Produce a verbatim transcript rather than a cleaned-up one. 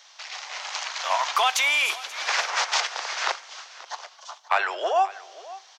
Oh Gotti! Hallo?